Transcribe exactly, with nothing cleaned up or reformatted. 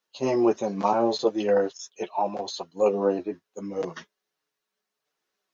Came within miles of the Earth, it almost obliterated the Moon.